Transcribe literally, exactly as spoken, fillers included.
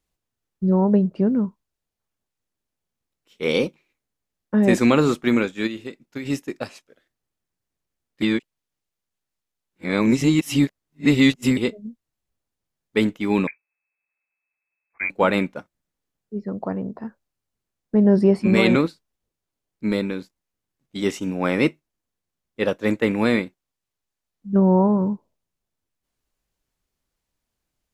No, veintiuno. ¿Qué? A Se ver, suman los dos primeros. Yo dije, tú dijiste, ah, espera. Tú dije, aún ni sé si dije, si dije veintiuno, cuarenta, sí son cuarenta. Menos diecinueve. menos, menos diecinueve, era treinta y nueve. No,